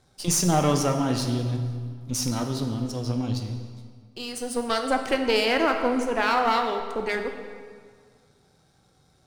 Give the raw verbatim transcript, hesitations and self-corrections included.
Que ensinaram a usar magia, né? Ensinaram os humanos a usar magia. Isso, os humanos aprenderam a conjurar lá o poder do